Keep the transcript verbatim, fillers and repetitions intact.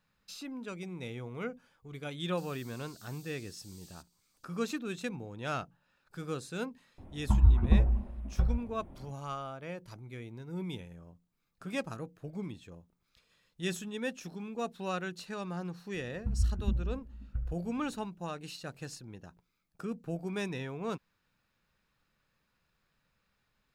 핵심적인 내용을 우리가 잃어버리면 안 되겠습니다. 그것이 도대체 뭐냐? 그것은 예수님의 죽음과 부활에 담겨있는 의미예요. 그게 바로 복음이죠. 예수님의 죽음과 부활을 체험한 후에 사도들은 복음을 선포하기 시작했습니다. 그 복음의 내용은